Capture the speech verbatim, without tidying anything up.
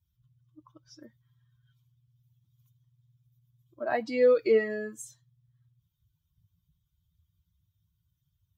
A little closer. What I do is